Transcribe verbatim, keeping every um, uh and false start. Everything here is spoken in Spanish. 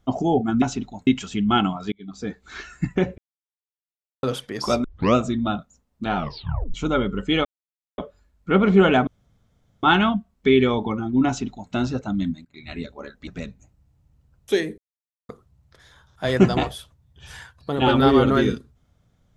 No juego me andaba circundicho sin manos, así que no sé. Los pies. Cuando juego sin manos. Nada, yo también prefiero. Pero prefiero la mano, pero con algunas circunstancias también me inclinaría por el pie. Depende. Sí. Ahí andamos. Bueno, nah, pues nada, Manuel.